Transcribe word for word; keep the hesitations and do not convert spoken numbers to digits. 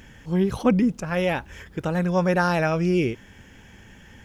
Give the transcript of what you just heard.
เฮ้ยโคตรดีใจอะคือตอนแรกนึกว่าไม่ได้แล้วพี่